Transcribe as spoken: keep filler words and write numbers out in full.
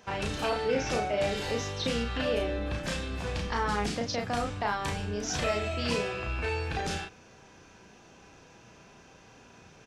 Time of this hotel is three p m and the checkout time is twelve p m